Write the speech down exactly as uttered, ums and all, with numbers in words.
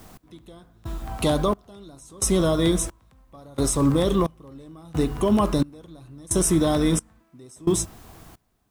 que adoptan las sociedades para resolver los problemas de cómo atender las necesidades de sus